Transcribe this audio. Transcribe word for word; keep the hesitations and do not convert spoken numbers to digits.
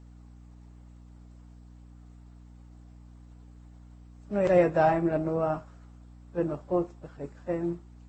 תנו אל הידיים לנוח בנוחות בחיקכם.